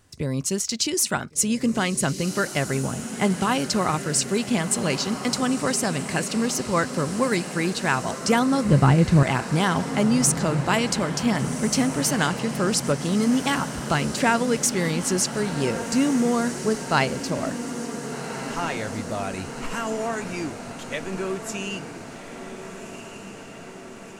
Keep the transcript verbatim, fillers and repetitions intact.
experiences to choose from, so you can find something for everyone. And Viator offers free cancellation and twenty-four seven customer support for worry-free travel. Download the Viator app now and use code Viator ten for ten percent off your first booking in the app. Find travel experiences for you. Do more with Viator. Hi, everybody. How are you? Kevin Goatee.